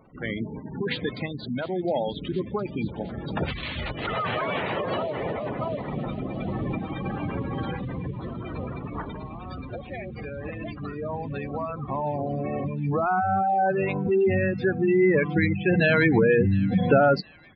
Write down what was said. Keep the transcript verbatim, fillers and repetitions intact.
crane pushed the tank's metal walls to the breaking point. Is the only one home, riding the edge of the accretionary wedge. Does